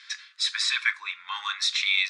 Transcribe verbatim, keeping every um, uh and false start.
specifically Mullins cheese.